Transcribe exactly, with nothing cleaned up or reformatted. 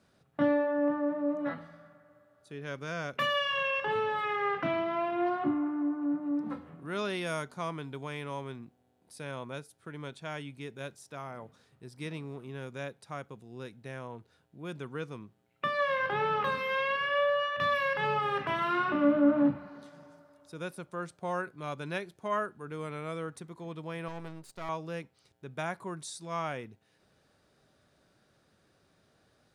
So you'd have that. Really uh, common Duane Allman sound. That's pretty much how you get that style, is getting, you know, that type of lick down with the rhythm. So that's the first part. Now the next part, we're doing another typical Duane Allman style lick, the backward slide.